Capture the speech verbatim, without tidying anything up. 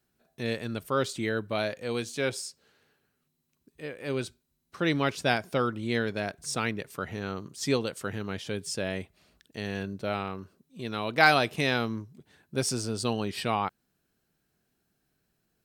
in the first year, but it was just, it, it was pretty much that third year that signed it for him, sealed it for him, I should say. And, um, you know, a guy like him, this is his only shot.